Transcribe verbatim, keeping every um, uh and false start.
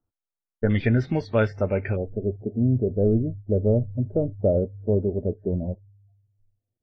Der Mechanismus weist dabei Charakteristiken der Very-, Lever- und Turnstile-Pseudorotation auf.